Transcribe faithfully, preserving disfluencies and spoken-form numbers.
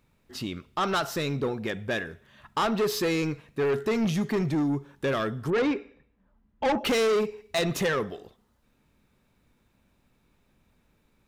team. I'm not saying don't get better. I'm just saying there are things you can do that are great, okay, and terrible.